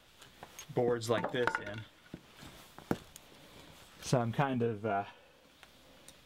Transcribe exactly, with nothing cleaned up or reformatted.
boards like this in. So I'm kind of uh,